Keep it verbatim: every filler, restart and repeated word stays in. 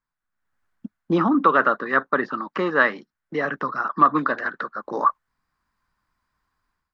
日本とかだとやっぱりその経済であるとか、まあ、文化であるとかこう